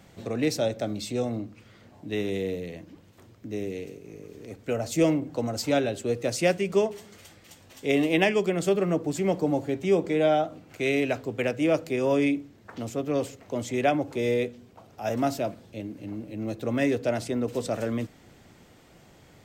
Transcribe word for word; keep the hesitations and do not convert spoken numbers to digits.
Prolesa de esta misión de, de exploración comercial al sudeste asiático, en, en algo que nosotros nos pusimos como objetivo, que era que las cooperativas que hoy nosotros consideramos que además en, en, en nuestro medio están haciendo cosas realmente